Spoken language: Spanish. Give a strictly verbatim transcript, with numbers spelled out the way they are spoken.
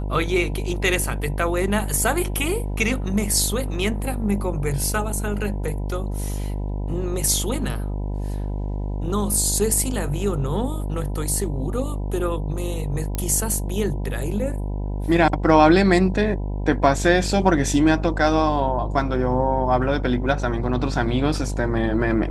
Oye, qué interesante, está buena. ¿Sabes qué? Creo, me sue- mientras me conversabas al respecto, me suena. No sé si la vi o no, no estoy seguro, pero me, me- quizás vi el tráiler. Mira, probablemente te pase eso porque sí me ha tocado cuando yo hablo de películas también con otros amigos, este, me, me, me-